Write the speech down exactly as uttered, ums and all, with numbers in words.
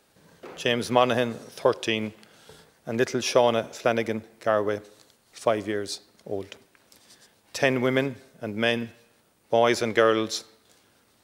James Monaghan, thirteen, and little Shauna Flanagan Garway, five years old. Ten women and men, boys and girls,